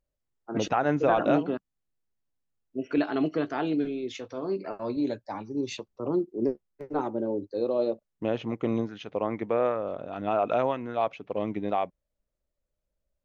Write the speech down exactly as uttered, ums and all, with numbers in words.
انا ما شايف تعالى ننزل كده. على لا القهوة. ممكن ممكن لا انا ممكن اتعلم الشطرنج او اجي لك تعلمني الشطرنج ونلعب انا وانت، ايه رايك؟ ماشي، ممكن ننزل شطرنج بقى يعني على القهوة، نلعب شطرنج، نلعب